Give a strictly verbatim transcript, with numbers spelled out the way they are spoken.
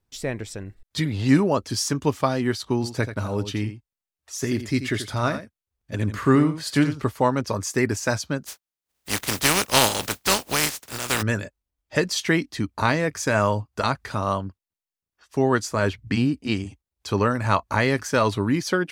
Sanderson. Do you want to simplify your school's technology, save teachers time, and improve students' performance on state assessments? You can do it all, but don't waste another minute. Head straight to ixl.com forward slash BE to learn how I X L's research